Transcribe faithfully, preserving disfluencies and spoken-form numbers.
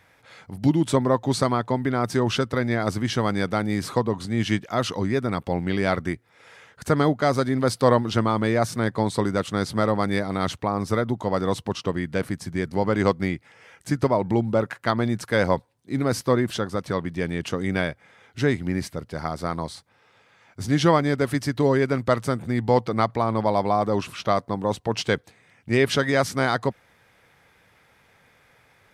V budúcom roku sa má kombináciou šetrenia a zvyšovania daní schodok znížiť až o jeden a pol miliardy. Chceme ukázať investorom, že máme jasné konsolidačné smerovanie a náš plán zredukovať rozpočtový deficit je dôveryhodný, citoval Bloomberg Kamenického. Investori však zatiaľ vidia niečo iné, že ich minister ťahá za nos. Znižovanie deficitu o jeden percentný bod naplánovala vláda už v štátnom rozpočte. Nie je však jasné, ako